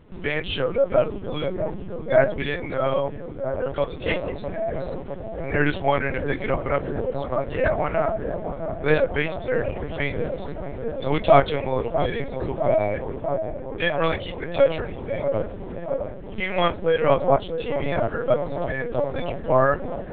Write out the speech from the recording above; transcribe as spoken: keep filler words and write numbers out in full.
Van showed up out of the blue. Guys we didn't know. They're called the Jenkins guys. And they're just wondering if they could open up. I'm like, yeah, why not? They had base there in Phoenix. And we talked to him a little bit. He's a cool guy. Didn't really keep in touch or anything, but a few months later I was watching T V and I heard about this band called Linkin Park.